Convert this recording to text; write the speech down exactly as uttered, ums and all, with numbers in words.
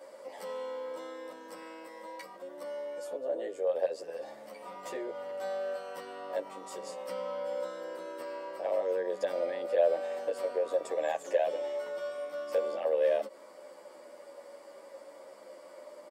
This one's unusual. It has the two entrances. That one over there goes down to the main cabin. This one goes into an aft cabin. Except it's not really aft.